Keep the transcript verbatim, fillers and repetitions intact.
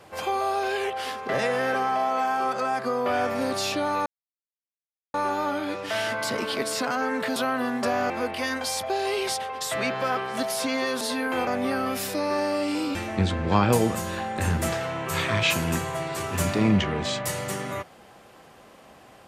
Lay it all out like a weather chart. Take your time, cause running up against space. Sweep up the tears here on your face. Is wild and passionate and dangerous.